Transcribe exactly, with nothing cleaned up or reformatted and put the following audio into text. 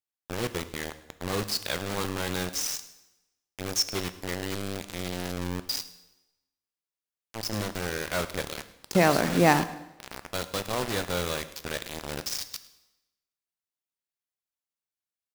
very big year. Most everyone minus, I guess, Katy Perry and what's another, oh, Taylor. Taylor, yeah. But like all the other like sort of A-list